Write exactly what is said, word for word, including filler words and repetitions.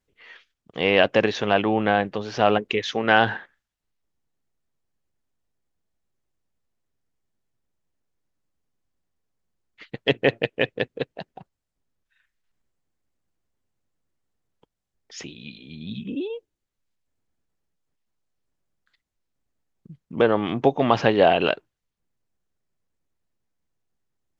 eh, aterrizó en la luna, entonces hablan que es una... Sí. Bueno, un poco más allá. la-